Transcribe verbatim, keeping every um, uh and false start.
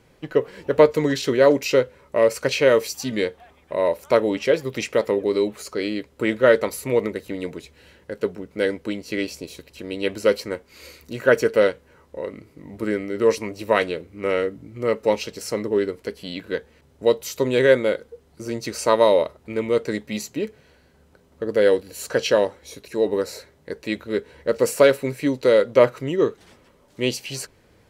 Я потом решил, я лучше э, скачаю в Стиме э, вторую часть две тысячи пятого года выпуска и поиграю там с модом каким-нибудь. Это будет, наверное, поинтереснее. Все-таки мне не обязательно играть это, э, блин, лежа на диване, на, на планшете с андроидом в такие игры. Вот что меня реально заинтересовало на эмуляторе пи эс пи, когда я вот скачал все-таки образ этой игры, это Siphon Filter Dark Mirror. У меня есть физика.